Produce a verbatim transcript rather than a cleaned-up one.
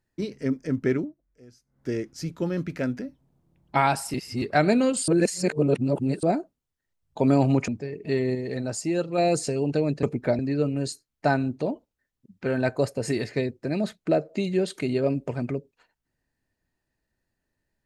Y en, en Perú, este, ¿sí comen picante? Ah, sí, sí. Al menos suele ser con los no con eso, ¿va? Comemos mucho. Eh, en la sierra, según tengo entendido, no es tanto, pero en la costa sí. Es que tenemos platillos que llevan, por ejemplo,